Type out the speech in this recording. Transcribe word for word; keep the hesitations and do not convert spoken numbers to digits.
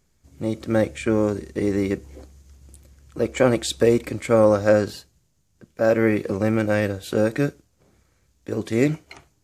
Need to make sure the electronic speed controller has a battery eliminator circuit built in.